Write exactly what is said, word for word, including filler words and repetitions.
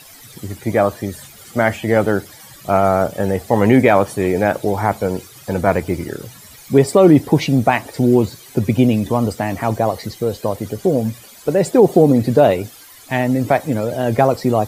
you two galaxies smash together, uh, and they form a new galaxy, and that will happen in about a gigayear. We're slowly pushing back towards the beginning to understand how galaxies first started to form, but they're still forming today. And in fact, you know, a galaxy like